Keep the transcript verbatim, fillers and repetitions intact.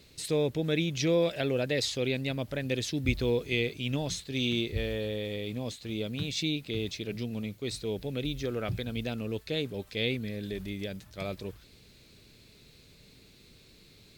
Questo pomeriggio, allora adesso riandiamo a prendere subito eh, i, nostri, eh, i nostri amici che ci raggiungono in questo pomeriggio. Allora appena mi danno l'ok, ok, tra l'altro